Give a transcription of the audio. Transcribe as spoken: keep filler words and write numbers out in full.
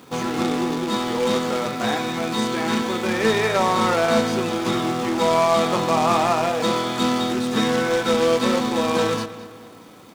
Your commandments stand, for they are absolute. You are the light.